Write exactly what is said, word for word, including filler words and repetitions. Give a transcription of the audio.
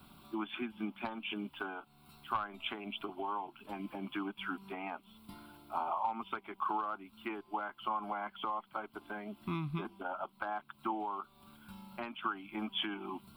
it was his intention to try and change the world and, and do it through dance. Uh, almost like a Karate Kid, wax on, wax off type of thing. Mm-hmm. It's a, a backdoor entry into